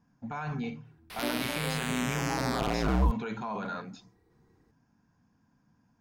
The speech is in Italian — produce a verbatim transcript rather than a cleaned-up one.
compagni alla difesa di New Mombasa contro i Covenant.